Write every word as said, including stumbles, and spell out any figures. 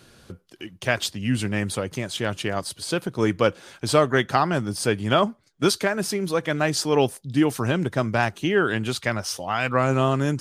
catch the username, so I can't shout you out specifically, but I saw a great comment that said, you know, this kind of seems like a nice little deal for him to come back here and just kind of slide right on into